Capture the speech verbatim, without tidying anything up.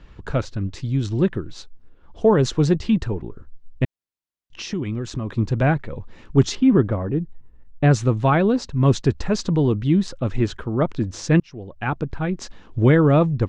accustomed to use liquors. Horace was a teetotaler, and chewing or smoking tobacco, which he regarded as the vilest, most detestable abuse of his corrupted sensual appetites, whereof